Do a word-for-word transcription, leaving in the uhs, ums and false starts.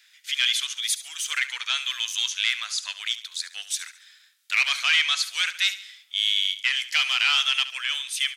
Finalizó su discurso recordando los dos lemas favoritos de Boxer: trabajaré más fuerte y el camarada Napoleón siempre